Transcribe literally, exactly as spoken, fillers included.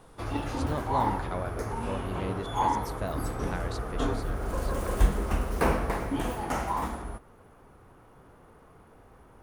It was not long, however, before he made his presence felt in Paris official circles.